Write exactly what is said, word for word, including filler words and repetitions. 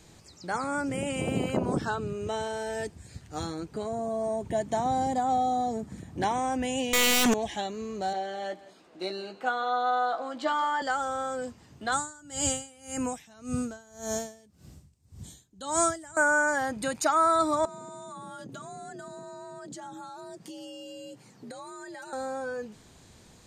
नामे मोहम्मद आँखों का तारा, नामे मोहम्मद दिल का उजाला, नामे मोहम्मद दौलत जो चाहो दोनों जहां की दौलत।